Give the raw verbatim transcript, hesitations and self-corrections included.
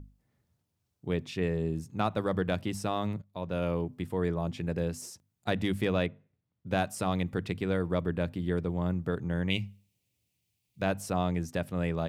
which is not the Rubber Ducky song, although before we launch into this, I do feel like that song in particular, Rubber Ducky, You're the One, Bert and Ernie, that song is definitely like